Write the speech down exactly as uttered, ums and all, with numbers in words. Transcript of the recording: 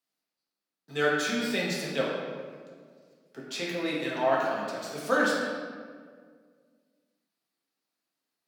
And there are two things to note, particularly in our context. The first